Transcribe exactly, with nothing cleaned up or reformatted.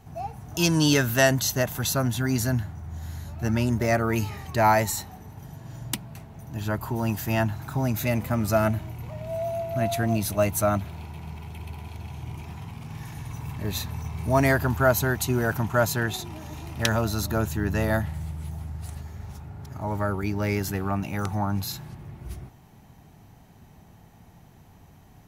in the event that for some reason the main battery dies. There's our cooling fan. The cooling fan comes on when I turn these lights on. There's one air compressor, two air compressors. Air hoses go through there. All of our relays, they run the air horns.